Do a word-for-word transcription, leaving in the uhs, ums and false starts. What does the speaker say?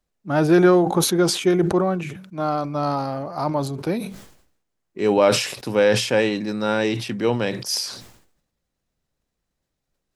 Mas ele eu consigo assistir ele por onde? Na, na Amazon tem? Eu acho que tu vai achar ele na H B O Max.